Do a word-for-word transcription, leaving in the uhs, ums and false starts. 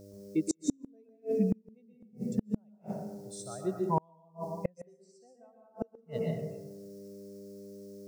It's too late to do anything tonight, decided Tom as they set up the tent.